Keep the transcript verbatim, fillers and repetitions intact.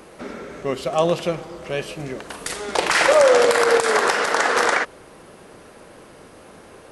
Goes to Alistair Preston Jones.